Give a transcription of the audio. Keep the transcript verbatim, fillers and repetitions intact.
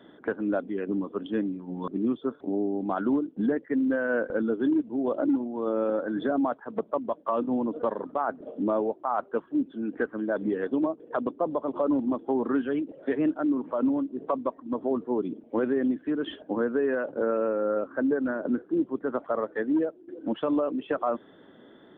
ثلاثة لاعبين هذوما فرجاني وبن يوسف ومعلول، لكن الغريب هو انه الجامعه تحب تطبق قانون الضر بعد ما وقع التفويت للثلاثة لاعبين هذوما، تحب تطبق القانون بمفعول رجعي في حين انه القانون يطبق بمفعول فوري، وهذا ما يصيرش، وهذا خلانا نستيفوا ثلاثه قرارات هذه، وان شاء الله مش يقع